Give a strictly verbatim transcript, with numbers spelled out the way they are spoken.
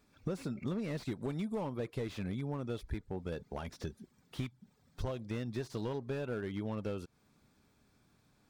Listen, let me ask you, when you go on vacation, are you one of those people that likes to keep plugged in just a little bit, or are you one of those